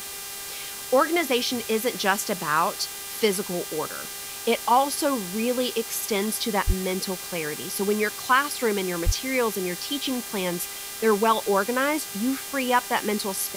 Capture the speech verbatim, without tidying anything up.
Organization isn't just about physical order. It also really extends to that mental clarity. So when your classroom and your materials and your teaching plans, they're well organized, you free up that mental space